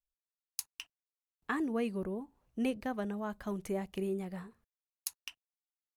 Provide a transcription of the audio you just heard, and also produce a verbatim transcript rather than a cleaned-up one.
Anne Waigũrũ nĩ ngavana wa kaũntĩ ya Kirinyaga.